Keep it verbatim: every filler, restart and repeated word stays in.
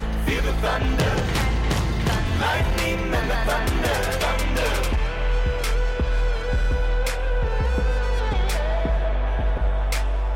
Feel the thunder, lightning and the thunder, thunder.